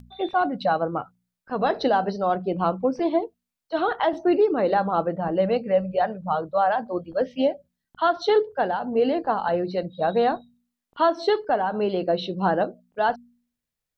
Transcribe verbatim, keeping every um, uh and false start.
के साथ ऋचा वर्मा। खबर जिला बिजनौर के धामपुर से है, जहां एसपीडी महिला महाविद्यालय में गृह विज्ञान विभाग द्वारा दो दिवसीय हस्तशिल्प कला मेले का आयोजन किया गया। हस्तशिल्प कला मेले का शुभारंभ